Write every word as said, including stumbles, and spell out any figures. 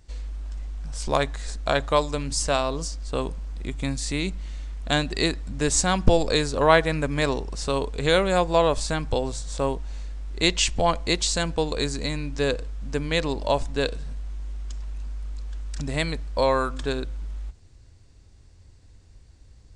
It's like I call them cells, so you can see, and it the sample is right in the middle. So here we have a lot of samples, so each point each sample is in the the middle of the the hem or the